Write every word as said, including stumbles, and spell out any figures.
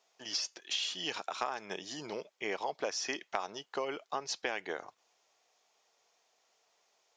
Liste Shir-Ran Yinon est remplacé par Nicole Ansperger.